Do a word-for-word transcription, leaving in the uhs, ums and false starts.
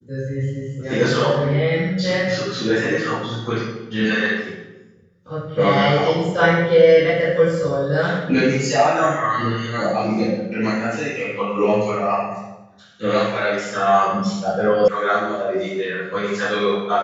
Sì, sì, sì, Perché io sono su- su- assolutamente. sulle serie sono su quel genere lì. Ok, Proprio hai visto anche Better Call Saul? l'ho iniziata, ma non- al- per mancanza di tempo non l'ho ancora, non l'ho ancora vista, vista, però sono grande da vedere. Ho iniziato